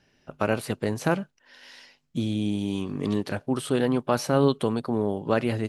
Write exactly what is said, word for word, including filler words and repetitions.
a pararse a pensar. Y en el transcurso del año pasado tomé como varias